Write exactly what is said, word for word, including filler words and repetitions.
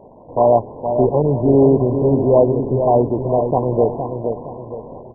para the energy, the enthusiasm behind it, and that kind of it.